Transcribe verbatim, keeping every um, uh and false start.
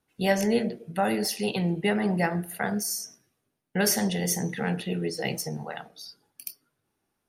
He has lived variously in Birmingham, France, Los Angeles and currently resides in Wales.